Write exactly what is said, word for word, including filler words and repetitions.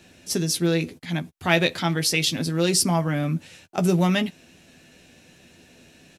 to this really kind of private conversation. It was a really small room of the woman